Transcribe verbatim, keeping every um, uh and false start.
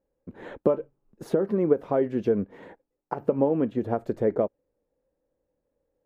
But certainly with hydrogen, at the moment you'd have to take up